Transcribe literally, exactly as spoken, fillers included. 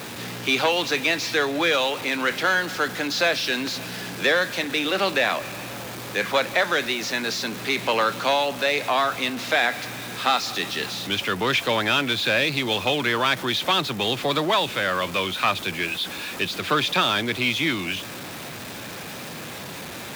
he holds against their will in return for concessions, there can be little doubt that whatever these innocent people are called, they are in fact hostages. Mister Bush going on to say he will hold Iraq responsible for the welfare of those hostages. It's the first time that he's used